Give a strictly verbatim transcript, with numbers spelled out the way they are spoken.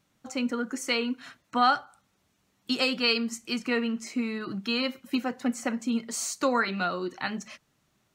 to look the same, but E A Games is going to give FIFA twenty seventeen a story mode, and